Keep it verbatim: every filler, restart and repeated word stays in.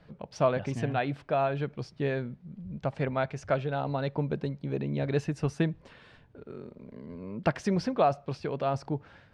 A psal, jaký jsem naivka, že prostě ta firma jak je zkažená, má nekompetentní vedení a kde si co si. Tak si musím klást prostě otázku,